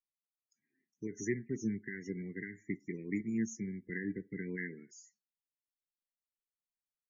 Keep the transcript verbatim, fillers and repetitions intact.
L'exemple és un cas on el gràfic i la línia són un parell de paral·leles.